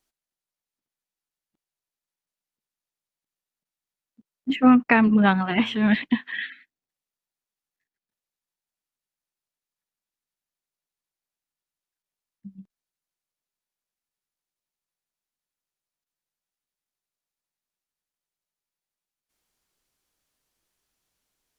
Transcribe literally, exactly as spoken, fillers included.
ช่วงการเมืองเลยใช่ไหม? อือฮึ